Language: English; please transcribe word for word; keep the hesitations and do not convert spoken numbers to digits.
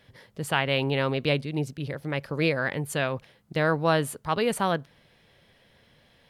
deciding, you know, maybe I do need to be here for my career. And so there was probably a solid